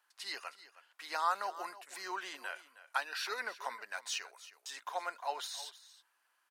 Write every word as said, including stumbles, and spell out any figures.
Piano und Violine, eine schöne Kombination. Sie kommen aus